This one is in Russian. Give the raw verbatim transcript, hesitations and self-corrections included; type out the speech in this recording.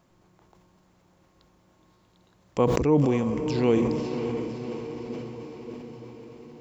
попробуем джой